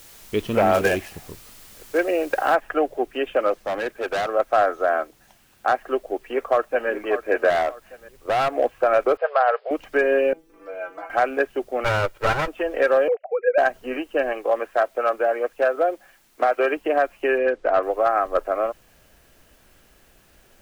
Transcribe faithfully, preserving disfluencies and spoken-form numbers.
بتونن مدارک سپرد. ببینید اصل و کپی شناسنامه پدر و فرزند، اصل و کپی کارت ملی پدر و مستندات مربوط به محل سکونت و همچنین ارائه کد رهگیری که هنگام ثبت نام دریافت کردن مدارکی هست که در واقع هموطنان